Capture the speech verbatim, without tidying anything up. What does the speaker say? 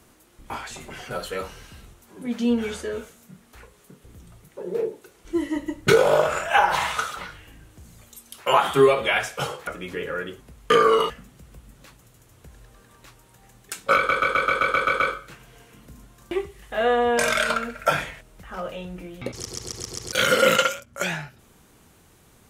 Oh shit, that was fail. Redeem yourself. Oh, I threw up, guys. Have to be great already. Uh, how angry.